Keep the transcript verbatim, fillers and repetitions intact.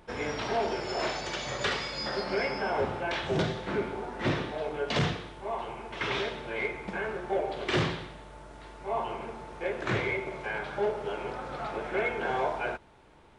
In qualifying, the train now at platform two orders Farnham, Bentley and Portland. Farnham, Bentley and Portland, the train now at